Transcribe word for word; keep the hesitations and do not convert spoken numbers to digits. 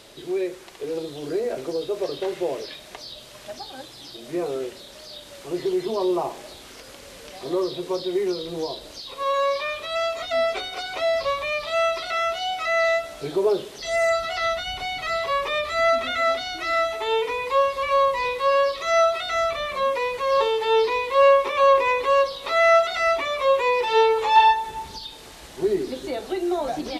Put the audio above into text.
Je voulais vous bourrer, en commençant par le tampon. Bien, avec le jour en là. Alors, c'est pas de ville de noir. Je commence. Oui. Mais c'est rudement aussi bien.